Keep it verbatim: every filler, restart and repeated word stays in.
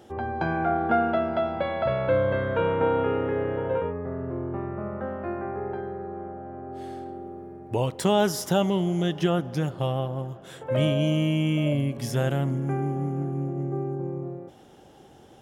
با تو از تموم جاده ها میگذرم،